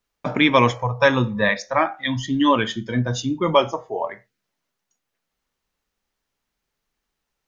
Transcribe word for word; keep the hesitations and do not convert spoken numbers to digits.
Apriva lo sportello di destra e un signore sui trentacinque balzò fuori.